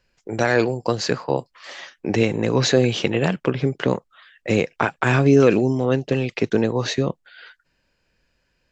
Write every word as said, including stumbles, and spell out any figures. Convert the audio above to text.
dar algún consejo de negocio en general. Por ejemplo, eh, ¿ha, ha habido algún momento en el que tu negocio